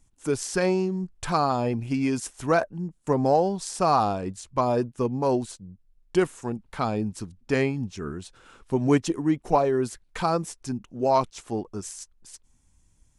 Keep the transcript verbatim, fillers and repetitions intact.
the same time he is threatened from all sides by the most different kinds of dangers, from which it requires constant watchful